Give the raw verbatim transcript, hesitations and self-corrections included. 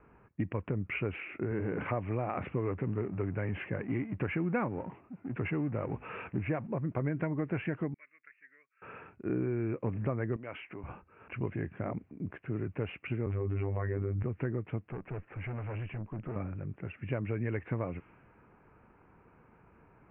i potem przez Hawla, a z powrotem do, do Gdańska. I, I to się udało. I to się udało. Więc ja pamiętam go też jako bardzo takiego y, oddanego miastu człowieka, który też przywiązał dużą wagę do, do tego, co, to, co, co się nazywa życiem kulturalnym. Też widziałem, że nie lekceważył.